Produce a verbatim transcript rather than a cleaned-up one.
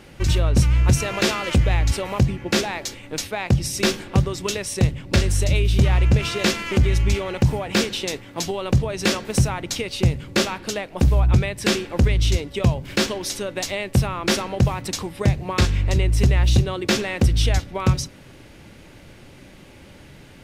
I send my knowledge back to all my people black. In fact, you see, others will listen when it's an Asiatic mission. Niggas be on the court hitching. I'm boiling poison up inside the kitchen. While I collect my thought, I'm mentally enriching. Yo, close to the end times, I'm about to correct mine and internationally plan to check rhymes.